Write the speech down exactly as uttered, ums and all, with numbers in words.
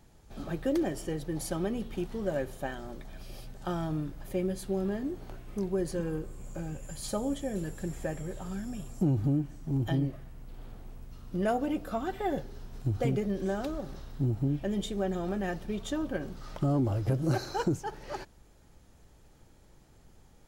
My goodness, there's been so many people that I've found. Um, a famous woman who was a, a, a soldier in the Confederate Army. Mm-hmm, mm-hmm. And nobody caught her. Mm-hmm. They didn't know. Mm-hmm. And then she went home and had three children. Oh my goodness.